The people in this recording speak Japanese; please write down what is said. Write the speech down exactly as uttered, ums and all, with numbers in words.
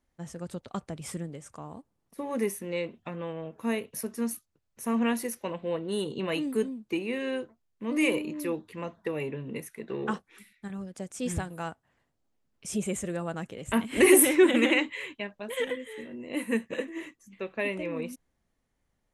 話がちょっとあったりするんですか？そうですね。あの、かい、そっちのスサンフランシスコの方に今行くっうんていうのうん。で一うーん。応決まってはいるんですけど、あ、なるほど。じゃあ、ちいうん。さんが申請する側なわけですあ、ね。ですよね。やっぱそうですよね。ちょっと彼でも、にも一